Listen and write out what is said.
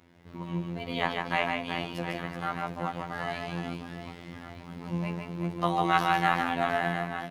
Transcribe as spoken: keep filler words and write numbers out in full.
มึงไม่ได้อยากแต่งงานใช่ไหมครับคนไหมมึงไม่โตมาขนาดนั้น